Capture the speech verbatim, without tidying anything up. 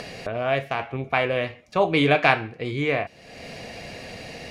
เอ้ยสัตว์มึงไปเลยโชคดีแล้วกันไอ้เหี้ย